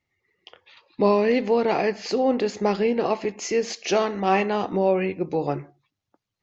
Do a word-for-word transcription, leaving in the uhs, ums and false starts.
Maury wurde als Sohn des Marineoffiziers John Minor Maury geboren.